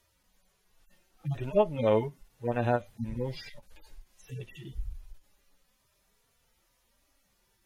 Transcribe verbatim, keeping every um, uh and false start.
I do not know when I have been most shocked. Cynically.